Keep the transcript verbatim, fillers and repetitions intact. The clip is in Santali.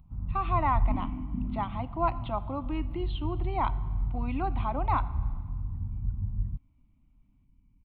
ᱦᱟᱦᱟᱲᱟ ᱟᱠᱟᱱᱟ ᱡᱟᱦᱟᱸᱭ ᱠᱚᱣᱟᱜ ᱪᱚᱠᱨᱚᱵᱨᱤᱫᱽᱫᱷᱤ ᱥᱩᱫ ᱨᱮᱭᱟᱜ ᱯᱳᱭᱞᱳ ᱫᱷᱟᱨᱚᱱᱟ